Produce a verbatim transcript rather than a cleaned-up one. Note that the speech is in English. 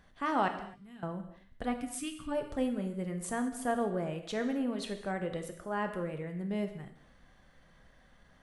How, I don't know, but I could see quite plainly that in some subtle way Germany was regarded as a collaborator in the movement.